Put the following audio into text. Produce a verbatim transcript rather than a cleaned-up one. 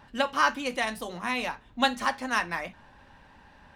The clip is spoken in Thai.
แล้วภาพที่อาจารย์ส่งให้อ่ะมันชัดขนาดไหน